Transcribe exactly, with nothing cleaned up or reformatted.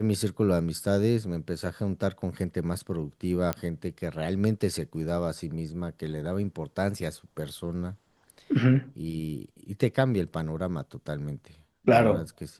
en mi círculo de amistades, me empecé a juntar con gente más productiva, gente que realmente se cuidaba a sí misma, que le daba importancia a su persona Ujú. y, y te cambia el panorama totalmente. La verdad Claro. es que sí.